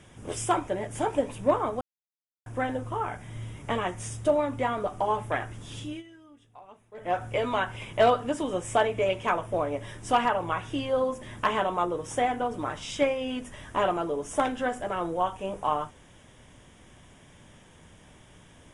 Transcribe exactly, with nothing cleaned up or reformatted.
something, something's wrong with a brand new car. And I stormed down the off-ramp, huge off-ramp in my, and this was a sunny day in California. So I had on my heels, I had on my little sandals, my shades, I had on my little sundress, and I'm walking off